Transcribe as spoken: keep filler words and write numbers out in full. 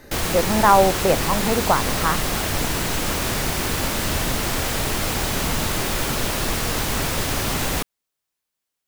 เดี๋ยวทางเราเปลี่ยนห้องให้ดีกว่านะคะ